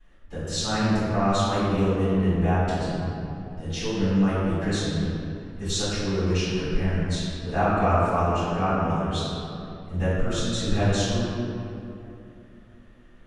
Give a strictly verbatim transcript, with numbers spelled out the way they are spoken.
that the sign of the cross might be omitted in baptism, that children might be christened, if such were the wish of their parents, without godfathers or godmothers, and that persons who had a school